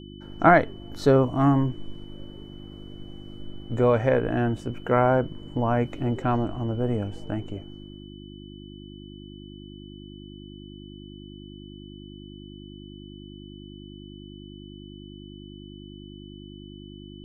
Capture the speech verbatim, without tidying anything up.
Alright, so um, go ahead and subscribe, like, and comment on the videos. Thank you.